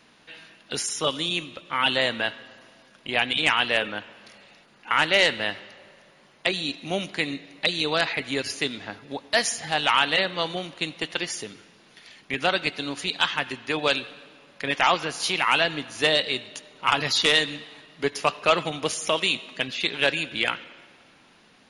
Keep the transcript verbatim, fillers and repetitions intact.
الصليب علامة. يعني ايه علامة؟ علامة اي ممكن اي واحد يرسمها، واسهل علامة ممكن تترسم، لدرجة انه في احد الدول كانت عاوزة تشيل علامة زائد علشان بتفكرهم بالصليب. كان شيء غريب يعني.